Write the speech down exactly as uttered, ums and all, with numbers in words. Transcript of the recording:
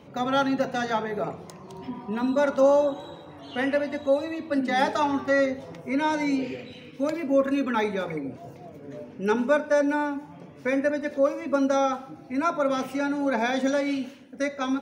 कमरा नहीं दिता जाएगा। नंबर दो, पिंड विच कोई भी पंचायत आउण ते इन्हां दी कोई भी वोट नहीं बनाई जाएगी। नंबर तीन, पिंड विच कोई भी बंदा इन्हां प्रवासियों नूं रिहाइश लई ते काम